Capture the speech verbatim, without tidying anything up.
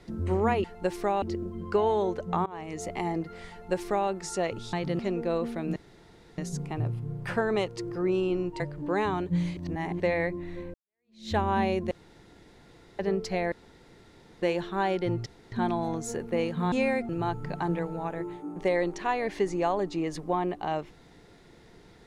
bright, the frog's gold eyes, and the frog's uh, hide can go from this kind of Kermit green, dark brown, and they're shy, they're sedentary, they hide in tunnels, they hide here, muck underwater. Their entire physiology is one of